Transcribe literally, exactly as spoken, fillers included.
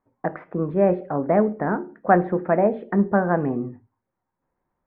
Extingeix el deute quan s'ofereix en pagament.